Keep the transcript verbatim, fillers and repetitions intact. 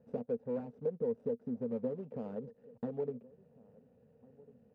suffers harassment or sexism of any kind, and would